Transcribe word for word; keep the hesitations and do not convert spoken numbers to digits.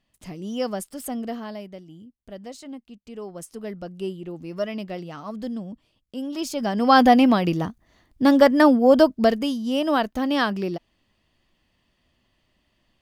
ಸ್ಥಳೀಯ ವಸ್ತುಸಂಗ್ರಹಾಲಯದಲ್ಲಿ ಪ್ರದರ್ಶನಕ್ಕಿಟ್ಟಿರೋ ವಸ್ತುಗಳ್ ಬಗ್ಗೆ ಇರೋ ವಿವರಣೆಗಳ್ ಯಾವ್ದನ್ನೂ ಇಂಗ್ಲಿಷಿಗ್ ಅನುವಾದನೇ ಮಾಡಿಲ್ಲ, ನಂಗದ್ನ ಓದೋಕ್ ಬರ್ದೇ ಏನೂ ಅರ್ಥನೇ ಆಗ್ಲಿಲ್ಲ.